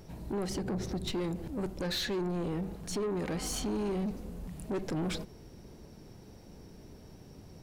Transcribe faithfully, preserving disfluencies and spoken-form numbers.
Но, во всяком случае, в отношении темы России это может